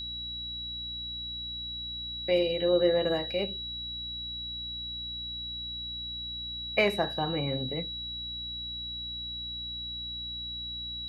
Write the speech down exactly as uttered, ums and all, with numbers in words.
pero de verdad que exactamente.